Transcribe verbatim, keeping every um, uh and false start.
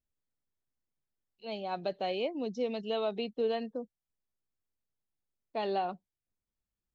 नहीं, आप बताइए मुझे, मतलब अभी तुरंत। कला।